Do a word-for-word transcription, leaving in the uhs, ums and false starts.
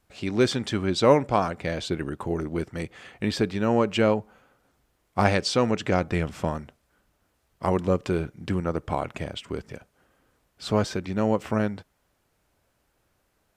He listened to his own podcast that he recorded with me, and he said, you know what, Joe? I had so much goddamn fun. I would love to do another podcast with you. So I said, you know what, friend?